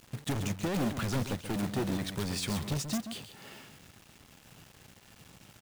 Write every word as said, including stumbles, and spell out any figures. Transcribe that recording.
lecture duquel il présente l'actualité de l'exposition artistique.